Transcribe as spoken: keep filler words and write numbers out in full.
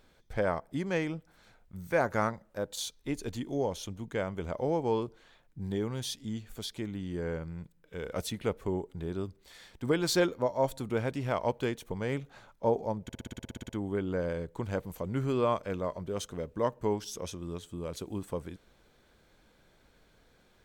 per e-mail, hver gang at et af de ord, som du gerne vil have overvåget, nævnes i forskellige øh, øh, artikler på nettet. Du vælger selv, hvor ofte du vil have de her updates på mail, og om du, du vil øh, kun have dem fra nyheder, eller om det også skal være blogposts osv., osv., altså ud fra